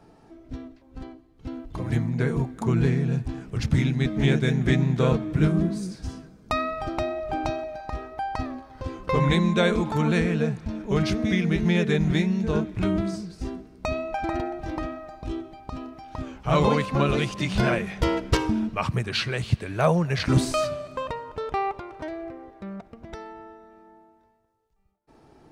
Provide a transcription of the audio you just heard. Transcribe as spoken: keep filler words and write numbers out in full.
Komm, nimm der Ukulele und spiel mit mir den Winterblues. Komm, nimm dein Ukulele und spiel mit mir den Winterblues. Hau ruhig mal richtig rein, mach mir de schlechte Laune Schluss.